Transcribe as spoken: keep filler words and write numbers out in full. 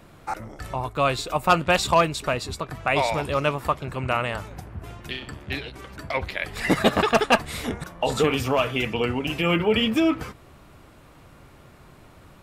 Oh, guys, I found the best hiding space. It's like a basement. Oh. It'll never fucking come down here. It, it, okay. Oh god, he's right here, Blue. What are you doing? What are you doing?